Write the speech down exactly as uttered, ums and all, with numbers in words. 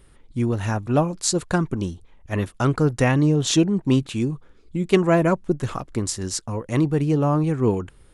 You will have lots of company, and if Uncle Daniel shouldn't meet you, you can ride up with the Hopkinses or anybody along your road.